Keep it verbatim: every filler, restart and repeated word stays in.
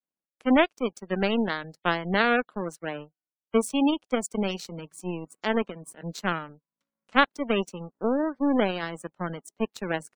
Connected to the mainland by a narrow causeway, this unique destination exudes elegance and charm, captivating all who lay eyes upon its picturesque